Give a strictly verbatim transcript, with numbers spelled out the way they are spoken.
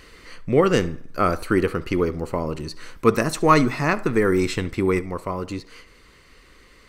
more than uh, three different P-wave morphologies. But that's why you have the variation P-wave morphologies,